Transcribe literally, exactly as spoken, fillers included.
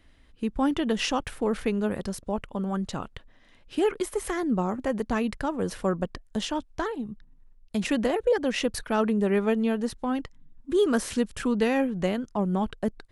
He pointed a short forefinger at a spot on one chart. Here is the sandbar that the tide covers for but a short time. And should there be other ships crowding the river near this point, we must slip through there then or not at